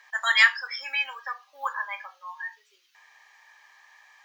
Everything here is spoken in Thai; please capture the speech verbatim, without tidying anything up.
แต่ตอนนี้คือพี่ไม่รู้จะพูดอะไรกับน้องแล้วจริงๆ